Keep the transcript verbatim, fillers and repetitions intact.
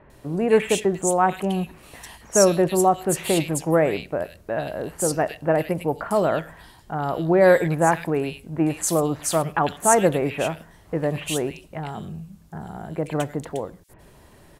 leadership is lacking. So there's lots of shades of gray, but uh, so that, that I think will color uh, where exactly these flows from outside of Asia eventually um, uh, get directed toward.